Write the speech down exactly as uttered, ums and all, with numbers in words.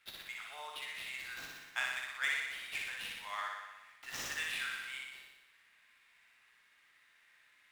Behold you, Jesus, as the great teacher that you are, to sit at your feet.